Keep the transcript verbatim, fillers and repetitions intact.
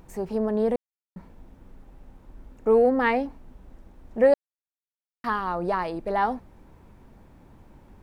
สื่อพิมพ์วันนี้รู้ไหมเรื่องข่าวใหญ่ไปแล้ว